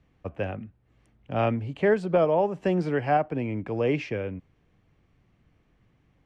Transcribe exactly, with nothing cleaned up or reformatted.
about them. Um, he cares about all the things that are happening in Galatia and